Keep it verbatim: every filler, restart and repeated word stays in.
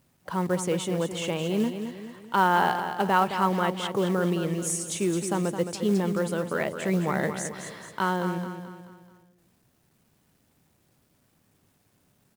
conversation with Shane uh, about how much Glimmer means to some of the team members over at DreamWorks. Um,